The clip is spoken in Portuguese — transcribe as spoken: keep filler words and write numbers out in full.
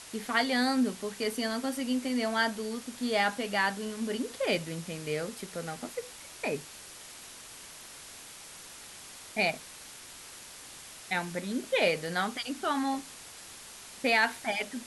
e falhando, porque assim, eu não consigo entender um adulto que é apegado em um brinquedo, entendeu? Tipo, eu não consigo entender. É, é um brinquedo, não tem como ter afeto